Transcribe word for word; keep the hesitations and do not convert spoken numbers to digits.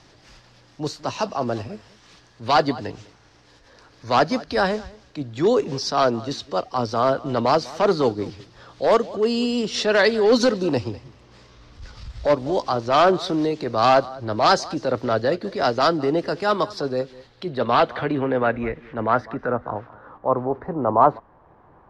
मुस्तहब अमल है, वाजिब नहीं। वाजिब क्या है कि जो इंसान जिस पर आज़ान नमाज फ़र्ज हो गई है और कोई शरई उज़्र भी नहीं है और वो आज़ान सुनने के बाद नमाज की तरफ ना जाए, क्योंकि आज़ान देने का क्या मकसद है कि जमात खड़ी होने वाली है, नमाज की तरफ आओ, और वो फिर नमाज